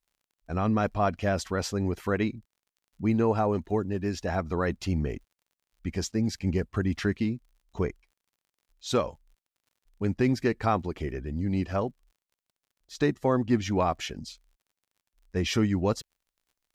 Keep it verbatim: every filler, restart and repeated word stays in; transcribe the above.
And on my podcast, Wrestling with Freddie, we know how important it is to have the right teammate, because things can get pretty tricky quick. So, when things get complicated and you need help, State Farm gives you options. They show you what's